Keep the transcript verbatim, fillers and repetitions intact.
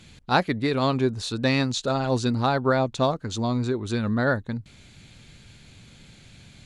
I could get onto the sedan styles in highbrow talk as long as it was in American.